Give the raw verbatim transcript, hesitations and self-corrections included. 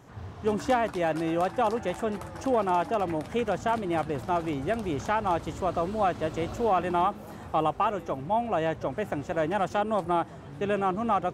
用下一点你ว่าเจ้ารู้ใจชวนชั่วเนาะเจ้าละมุงขี้ตัวชามิเนียเบสนาวียังวีชาเนาะจะชั่วตัวมั่วจะจะชั่วเลยเนาะเราป้าเราจงมองเราจงไปสั่งเฉลยเนี่ยเราชาโนบเนาะเจริญนอนทุนเนาะ